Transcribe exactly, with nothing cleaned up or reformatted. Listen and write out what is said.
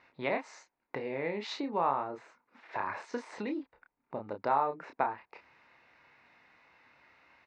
Yes, there she was, fast asleep on the dog's back.